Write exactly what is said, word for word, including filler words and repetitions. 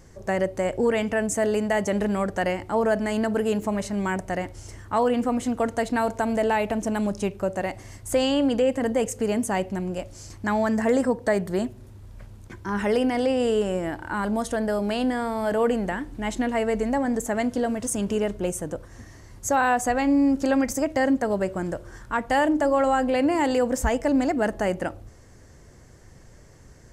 ಹೋಗ್ತಾ ಇರುತ್ತೆ. ಊರು ಎಂಟ್ರೆನ್ಸಲ್ಲಿಂದ ಜನರು ನೋಡ್ತಾರೆ, ಅವರು ಅದನ್ನ ಇನ್ನೊಬ್ರಿಗೆ ಇನ್ಫಾರ್ಮೇಷನ್ ಮಾಡ್ತಾರೆ. ಅವ್ರು ಇನ್ಫಾರ್ಮೇಷನ್ ಕೊಟ್ಟ ತಕ್ಷಣ ಅವ್ರು ತಮ್ಮದೆಲ್ಲ ಐಟಮ್ಸನ್ನು ಮುಚ್ಚಿಟ್ಕೋತಾರೆ. ಸೇಮ್ ಇದೇ ಥರದ್ದು ಎಕ್ಸ್ಪೀರಿಯೆನ್ಸ್ ಆಯ್ತು ನಮಗೆ. ನಾವು ಒಂದು ಹಳ್ಳಿಗೆ ಹೋಗ್ತಾ ಇದ್ವಿ. ಆ ಹಳ್ಳಿನಲ್ಲಿ ಆಲ್ಮೋಸ್ಟ್ ಒಂದು ಮೇನ್ ರೋಡಿಂದ ನ್ಯಾಷನಲ್ ಹೈವೇದಿಂದ ಒಂದು ಸೆವೆನ್ ಕಿಲೋಮೀಟರ್ಸ್ ಇಂಟೀರಿಯರ್ ಪ್ಲೇಸ್ ಅದು. ಸೊ ಆ ಸೆವೆನ್ ಕಿಲೋಮೀಟರ್ಸ್ಗೆ ಟರ್ನ್ ತೊಗೋಬೇಕು. ಒಂದು ಆ ಟರ್ನ್ ತೊಗೊಳ್ಳುವಾಗಲೇ ಅಲ್ಲಿ ಒಬ್ಬರು ಸೈಕಲ್ ಮೇಲೆ ಬರ್ತಾಯಿದ್ರು.